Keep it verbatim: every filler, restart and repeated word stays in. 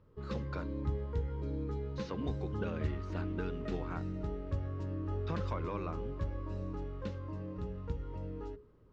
Không cần. Sống một cuộc đời giản đơn vô hạn, thoát khỏi lo lắng,